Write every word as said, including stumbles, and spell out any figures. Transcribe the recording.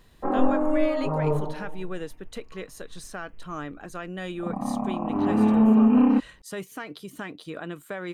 Now, we're really grateful to have you with us, particularly at such a sad time, as I know you're extremely close to your father. So thank you, thank you, and a very